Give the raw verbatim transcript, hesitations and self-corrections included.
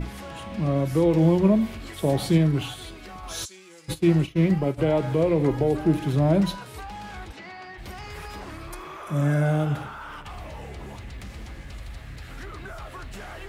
uh, billet aluminum. It's all C N C machined by Bad Bud over Bulletproof Designs. And